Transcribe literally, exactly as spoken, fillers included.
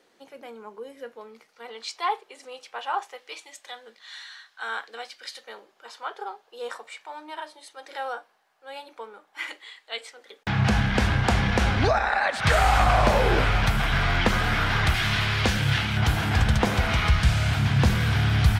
Никогда не могу их запомнить, как правильно читать. Извините, пожалуйста, песни Stranded. А, давайте приступим к просмотру. Я их вообще, по-моему, ни разу не смотрела, но я не помню. Давайте смотреть. Let's go!